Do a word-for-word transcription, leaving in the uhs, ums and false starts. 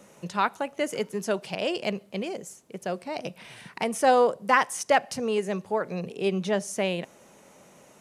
talk like this, it's, it's okay, and it is, it's okay. And so that step to me is important in just saying,